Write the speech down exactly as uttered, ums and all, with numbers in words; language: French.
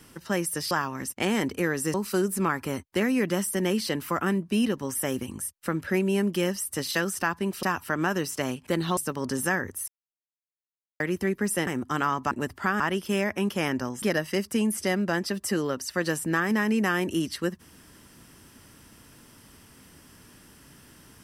Place the Flowers and Irresistible Foods Market. They're your destination for unbeatable savings. From premium gifts to show-stopping shop for Mother's Day, then hostable desserts. thirty-three percent on all with body care and candles. Get a fifteen stem bunch of tulips for just nine ninety-nine each with